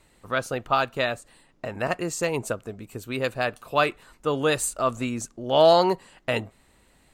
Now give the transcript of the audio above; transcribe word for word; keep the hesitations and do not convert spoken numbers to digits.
Wrestling Podcast, and that is saying something because we have had quite the list of these long and